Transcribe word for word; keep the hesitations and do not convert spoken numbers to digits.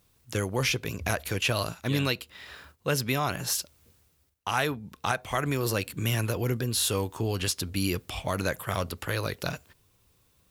they're worshiping at Coachella. I yeah. mean, like, let's be honest. I, I, part of me was like, man, that would have been so cool just to be a part of that crowd to pray like that.